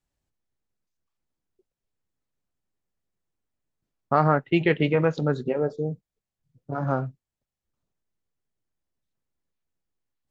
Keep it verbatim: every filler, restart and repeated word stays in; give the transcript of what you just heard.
हाँ हाँ ठीक है ठीक है, मैं समझ गया वैसे। हाँ हाँ।